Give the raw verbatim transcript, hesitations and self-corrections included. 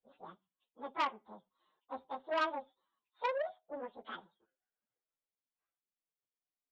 deportes, especiales, series y musicales.